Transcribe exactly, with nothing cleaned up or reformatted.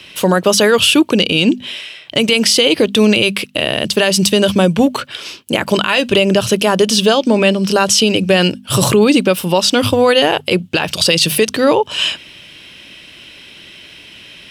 voor, maar ik was daar heel erg zoekende in. En ik denk zeker toen ik uh, twintig twintig mijn boek ja, kon uitbrengen, dacht ik, ja, dit is wel het moment om te laten zien, ik ben gegroeid, ik ben volwassener geworden. Ik blijf nog steeds een fit girl.